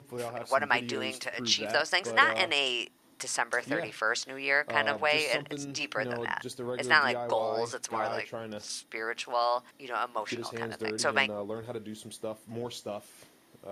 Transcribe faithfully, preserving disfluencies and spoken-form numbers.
what am I doing to achieve that, those things? But, not uh, in a December thirty-first yeah. New Year kind uh, of way. It, it's deeper you know, than that. Just it's not like D I Y goals. It's more like spiritual, you know, emotional kind of thing. So and, uh, learn how to do some stuff, more stuff.